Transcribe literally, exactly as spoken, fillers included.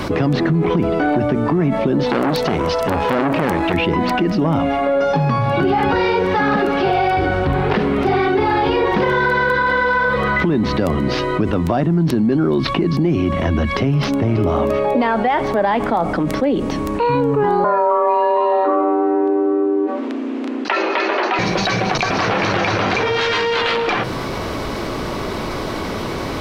Comes complete with the great Flintstones taste and fun character shapes kids love. We are Flintstones kids, ten million strong. Flintstones, with the vitamins and minerals kids need and the taste they love. Now that's what I call complete. And grow.